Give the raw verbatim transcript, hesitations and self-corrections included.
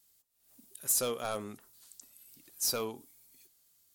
So, um, so